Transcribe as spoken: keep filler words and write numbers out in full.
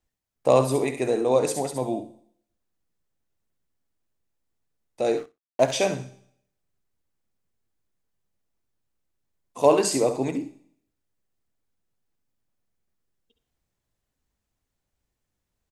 طه دسوقي كده اللي هو اسمه اسم ابوه. طيب. اكشن. خالص يبقى كوميدي.